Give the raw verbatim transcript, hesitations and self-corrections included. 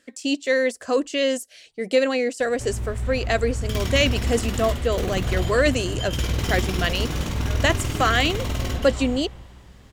Teachers, coaches, you're giving away your services for free every single day because you don't feel like you're worthy of charging money. That's fine, but you need